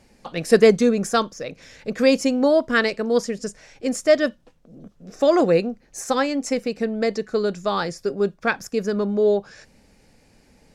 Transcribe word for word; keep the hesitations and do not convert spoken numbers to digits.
So they're doing something and creating more panic and more seriousness instead of following scientific and medical advice that would perhaps give them a more